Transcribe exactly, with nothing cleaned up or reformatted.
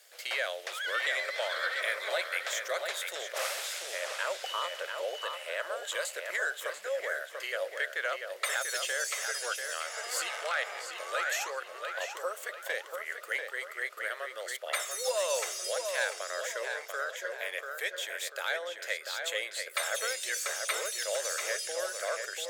T L was working in the barn, and lightning struck his toolbox, and out popped a golden hammer, just appeared from nowhere. T L picked it up and tapped the chair he'd been working on. The seat widened, the legs shortened, a perfect fit for your great-great-great-grandma Millspawn. Whoa! One tap on our showroom furniture, and it fits your style and taste. Change the fabric, different wood, taller headboard, darker